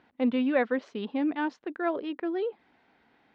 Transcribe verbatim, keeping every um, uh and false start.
"And do you ever see him?" asked the girl eagerly.